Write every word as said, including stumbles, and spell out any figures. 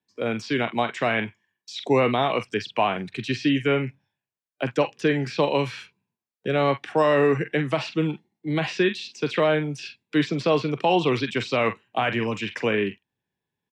and Sunak might try and squirm out of this bind. Could you see them adopting sort of, you know, a pro-investment message to try and boost themselves in the polls, or is it just so ideologically